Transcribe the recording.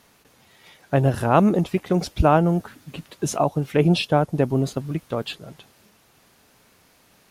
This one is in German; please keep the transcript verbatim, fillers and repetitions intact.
Eine Rahmenentwicklungsplanung gibt es auch in Flächenstaaten der Bundesrepublik Deutschland.